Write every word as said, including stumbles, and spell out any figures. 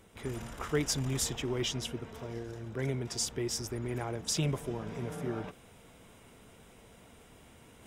could create some new situations for the player and bring them into spaces they may not have seen before and interfered.